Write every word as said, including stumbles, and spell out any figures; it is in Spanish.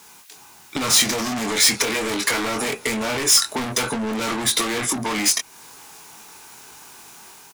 La ciudad universitaria de Alcalá de Henares cuenta con un largo historial futbolístico.